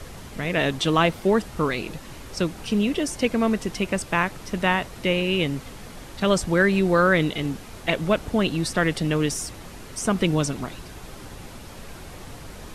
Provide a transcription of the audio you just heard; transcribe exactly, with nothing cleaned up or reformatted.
right? A July fourth parade. So can you just take a moment to take us back to that day and tell us where you were and, and at what point you started to notice something wasn't right?